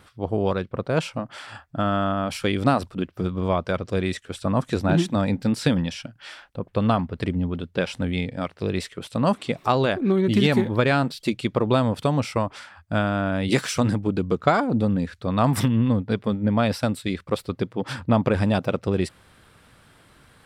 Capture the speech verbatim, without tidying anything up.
говорить про те, що, що і в нас будуть підбивати артилерійські установки значно mm-hmm. інтенсивніше. Тобто нам потрібні будуть теж нові артилерійські установки, але ну, є тільки... варіант, тільки проблеми в тому, що е, якщо не буде БК до них, то нам ну, типу, немає сенсу їх просто типу, нам приганяти артилерійські.